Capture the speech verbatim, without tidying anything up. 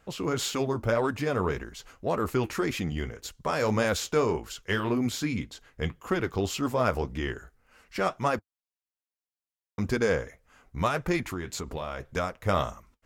Also has solar power generators, water filtration units, biomass stoves, heirloom seeds, and critical survival gear. Shop My today. my patriot supply dot com.